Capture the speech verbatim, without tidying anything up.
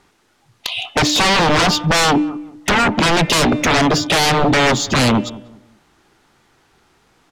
A soul must be too primitive to understand those things.